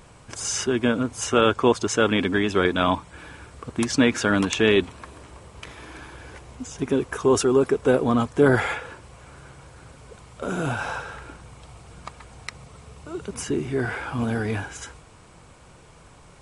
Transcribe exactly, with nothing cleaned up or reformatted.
It's, again, it's uh, close to seventy degrees right now, but these snakes are in the shade. Let's take a closer look at that one up there. Uh, let's see here. Oh, there he is.